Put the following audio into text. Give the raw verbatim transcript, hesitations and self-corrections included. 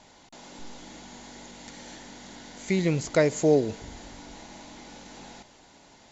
фильм скайфолл